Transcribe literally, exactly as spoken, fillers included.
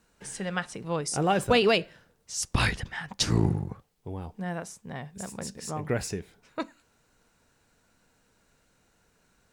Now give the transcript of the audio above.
cinematic voice. I like that. Wait, wait. Spider-Man two. Oh, wow. No, that's... No, that it's, went it's wrong. Aggressive.